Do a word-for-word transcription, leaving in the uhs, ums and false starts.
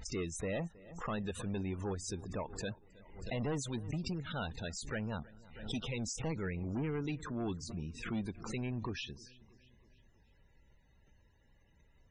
"Is there?" cried the familiar voice of the doctor, and as with beating heart I sprang up, he came staggering wearily towards me through the clinging bushes.